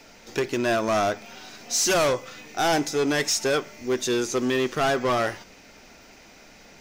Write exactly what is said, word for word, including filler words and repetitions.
picking that lock. So on to the next step, which is a mini pry bar.